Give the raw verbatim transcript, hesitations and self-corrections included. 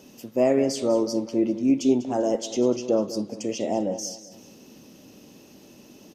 for various roles included Eugene Pallette, George Dobbs and Patricia Ellis.